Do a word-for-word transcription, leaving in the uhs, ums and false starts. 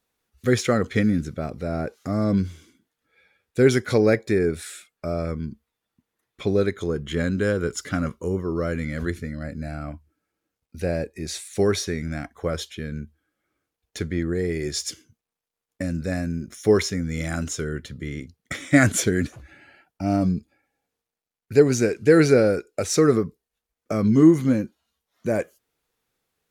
very strong opinions about that. Um, there's a collective um, political agenda that's kind of overriding everything right now that is forcing that question to be raised and then forcing the answer to be answered. Um, there was a, there was a, a sort of a, a movement that